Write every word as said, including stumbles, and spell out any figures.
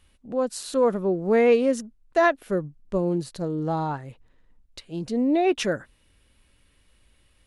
What sort of a way is that for bones to lie? 'Tain't in nature.